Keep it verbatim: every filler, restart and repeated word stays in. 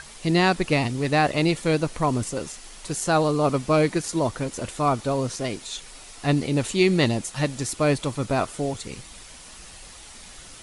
He now began, without any further promises, to sell a lot of bogus lockets at five dollars each, and in a few minutes had disposed of about forty.